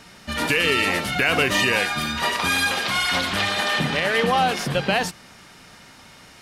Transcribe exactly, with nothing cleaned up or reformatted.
Dave Dameshek. There he was, the best.